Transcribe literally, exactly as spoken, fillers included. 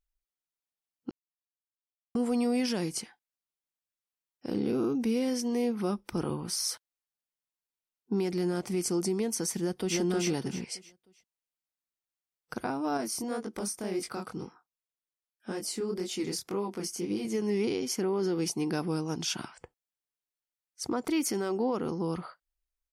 Ну, вы не уезжаете? Любезный вопрос. Медленно ответил Демент, сосредоточенно оглядываясь. Кровать надо поставить к окну. Отсюда через пропасть виден весь розовый снеговой ландшафт. Смотрите на горы, Лорх.